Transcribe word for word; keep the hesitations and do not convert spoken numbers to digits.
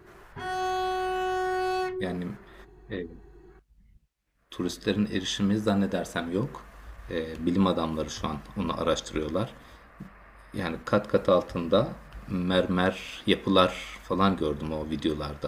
Yani e, turistlerin erişimi zannedersem yok. E, bilim adamları şu an onu araştırıyorlar. Yani kat kat altında mermer yapılar falan gördüm o videolarda.